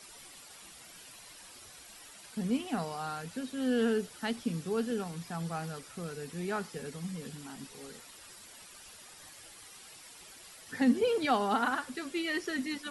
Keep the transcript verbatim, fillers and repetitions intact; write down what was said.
肯定有啊，就是还挺多这种相关的课的，就是要写的东西也是蛮多的。肯定有啊，就毕业设计师